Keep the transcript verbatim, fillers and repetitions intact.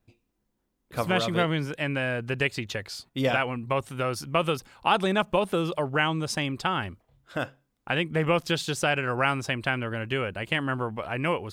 cover Smashing Pumpkins and the the Dixie Chicks. Yeah, that one. Both of those. Both those. Oddly enough, both those around the same time. Huh. I think they both just decided around the same time they were going to do it. I can't remember, but I know it was